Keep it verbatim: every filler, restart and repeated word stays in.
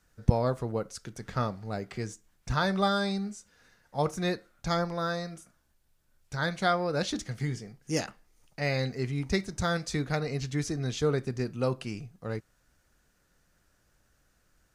bar for what's good to come. Like his timelines, alternate timelines, time travel, that shit's confusing. Yeah. And if you take the time to kind of introduce it in the show like they did Loki, or like